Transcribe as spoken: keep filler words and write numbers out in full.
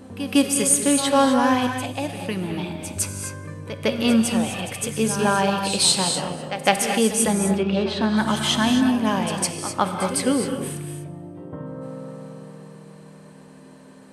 gives a spiritual light every minute. The intellect is like a shadow that gives an indication of shining light of the truth.